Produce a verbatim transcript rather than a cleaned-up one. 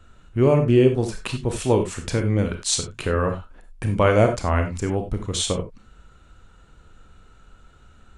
"We ought to be able to keep afloat for ten minutes," said Kara, "and by that time they will pick us up."